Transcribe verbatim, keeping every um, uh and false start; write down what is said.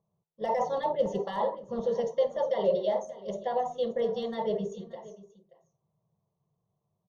La casona principal, con sus extensas galerías, estaba siempre llena de visitas.